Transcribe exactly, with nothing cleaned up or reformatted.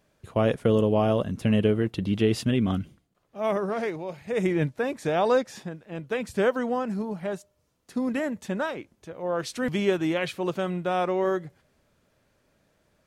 quiet for a little while and turn it over to D J Smitty-Mon. All right. Well, hey, and thanks, Alex, and, and thanks to everyone who has tuned in tonight to, or our stream via the asheville f m dot org